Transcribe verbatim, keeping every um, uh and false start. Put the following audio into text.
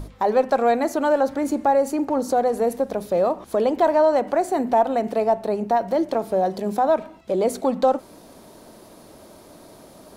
Alberto Ruénes, uno de los principales impulsores de este trofeo, fue el encargado de presentar la entrega treinta del trofeo al triunfador. El escultor